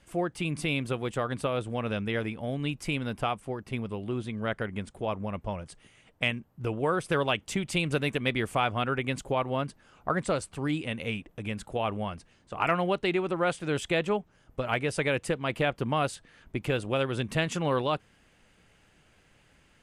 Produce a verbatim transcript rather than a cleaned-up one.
fourteen teams, of which Arkansas is one of them. They are the only team in the top fourteen with a losing record against quad one opponents. And the worst, there were like two teams I think that maybe are five hundred against quad ones. Arkansas is three and eight against quad ones. So I don't know what they did with the rest of their schedule, but I guess I got to tip my cap to Muss because whether it was intentional or luck,